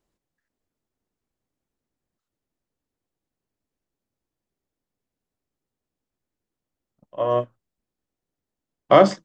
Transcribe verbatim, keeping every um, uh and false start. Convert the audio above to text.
اه، اصلا